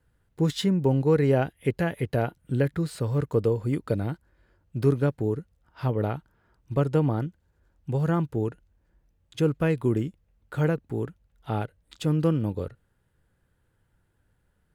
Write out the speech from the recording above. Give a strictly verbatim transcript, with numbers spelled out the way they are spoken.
ᱯᱩᱪᱷᱤᱢ ᱵᱚᱝᱜᱚ ᱨᱮᱭᱟᱜ ᱮᱴᱟᱜ ᱮᱴᱟᱜ ᱞᱟᱹᱴᱩ ᱥᱚᱦᱚᱨ ᱠᱚᱫᱚ ᱦᱩᱭᱩᱜ ᱠᱟᱱᱟ ᱫᱩᱨᱜᱟᱯᱩᱨ, ᱦᱟᱣᱲᱟ, ᱵᱚᱨᱫᱷᱚᱢᱟᱱ, ᱵᱚᱦᱚᱨᱚᱢᱯᱩᱨ, ᱡᱚᱞᱯᱟᱭᱜᱩᱲᱤ, ᱠᱷᱚᱲᱚᱜᱽᱯᱩᱨ ᱟᱨ ᱪᱚᱱᱫᱚᱱᱱᱚᱜᱚᱨ ᱾